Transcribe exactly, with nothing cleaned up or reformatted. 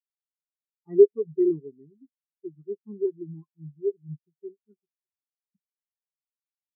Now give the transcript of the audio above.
À l'époque gallo-romaine, c'est vraisemblablement un bourg d'une certaine importance.